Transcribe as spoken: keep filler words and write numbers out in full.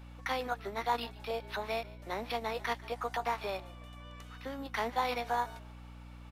界のつながりって、それ、なんじゃないかってことだぜ。普通に考えれば、